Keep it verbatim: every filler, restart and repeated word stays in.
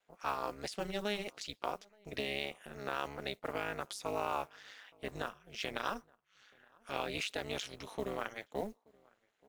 A my jsme měli případ, kdy nám nejprve napsala jedna žena, již téměř v důchodovém věku,